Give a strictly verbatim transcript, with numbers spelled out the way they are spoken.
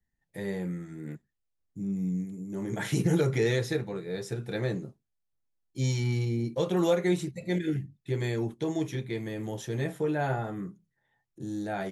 Em, mm, no me imagino lo que debe ser, porque debe ser tremendo. Y otro lugar que visité que me, que me gustó mucho y que me emocioné fue la, la